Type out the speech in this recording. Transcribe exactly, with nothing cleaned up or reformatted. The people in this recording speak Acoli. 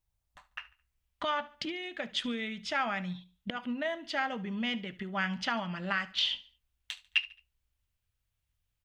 Kot tye ka cwer i cawani dok nen calo obimede pi wang cawa malac.